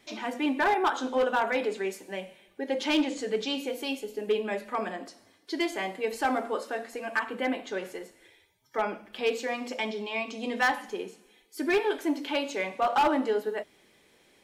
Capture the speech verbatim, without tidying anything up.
It has been very much on all of our radars recently, with the changes to the G C S E system being most prominent. To this end, we have some reports focusing on academic choices, from catering to engineering to universities. Sabrina looks into catering, while Owen deals with it.